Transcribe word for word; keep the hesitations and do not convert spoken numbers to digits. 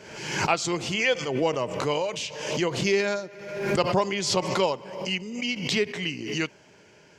As you hear the word of God, you hear the promise of God. Immediately you